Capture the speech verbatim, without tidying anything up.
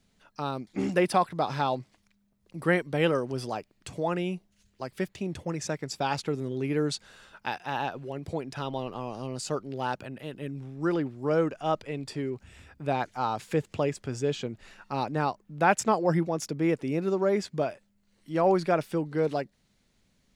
um, they talked about how Grant Baylor was like twenty, like fifteen, twenty seconds faster than the leaders at, at one point in time on, on, on a certain lap, and, and, and really rode up into that uh, fifth place position. Uh, now, that's not where he wants to be at the end of the race, but you always got to feel good. Like,